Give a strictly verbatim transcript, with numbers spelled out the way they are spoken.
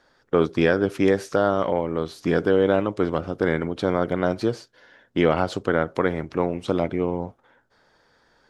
Los días de fiesta o los días de verano, pues vas a tener muchas más ganancias y vas a superar, por ejemplo, un salario